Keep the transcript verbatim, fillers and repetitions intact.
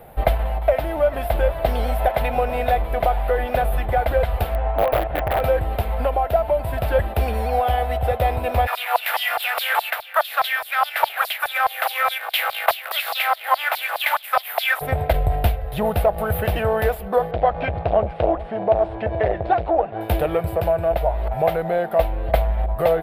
Anywhere me step, me stack the money like tobacco in a cigarette. Money to collect, no matter bounce to check. Me want richer than the man. Youths a pray for areas, broke pocket and food for basket. Hey, Jack one, tell them some man a back, money maker. Girl,